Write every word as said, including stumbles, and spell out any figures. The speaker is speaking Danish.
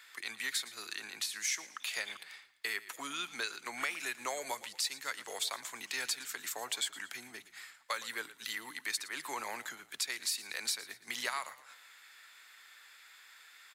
en virksomhed, en institution kan øh, bryde med normale normer, vi tænker i vores samfund, i det her tilfælde i forhold til at skylde penge væk, og alligevel leve i bedste velgående ovenikøbet betale sine ansatte milliarder.